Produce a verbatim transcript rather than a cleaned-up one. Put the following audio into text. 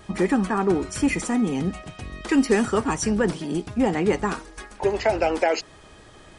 执政大陆七十三年，政权合法性问题越来越大。共产党到